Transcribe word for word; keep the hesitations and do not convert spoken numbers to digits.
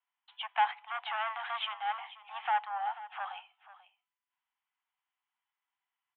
du parc naturel régional Livradois-Forêt.